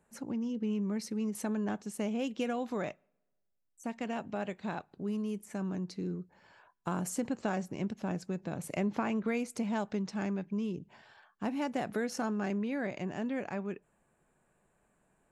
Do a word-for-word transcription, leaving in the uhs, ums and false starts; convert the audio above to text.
That's what we need. We need mercy. We need someone not to say, hey, get over it. Suck it up, buttercup. We need someone to uh, sympathize and empathize with us and find grace to help in time of need. I've had that verse on my mirror, and under it, I would